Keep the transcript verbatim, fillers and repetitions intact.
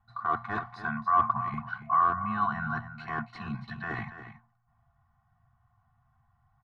Croquettes and broccoli are a meal in the canteen today.